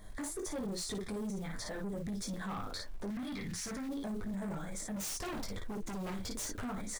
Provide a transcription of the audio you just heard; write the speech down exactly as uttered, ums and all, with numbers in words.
As the tailor stood gazing at her with a beating heart, the maiden suddenly opened her eyes and started with delighted surprise.